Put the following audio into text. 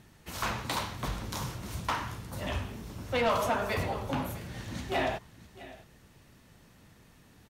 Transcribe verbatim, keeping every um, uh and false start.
You know, they always have a bit more oomph. Yeah.